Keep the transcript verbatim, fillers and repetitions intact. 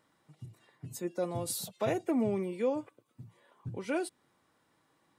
цветонос. Поэтому у нее уже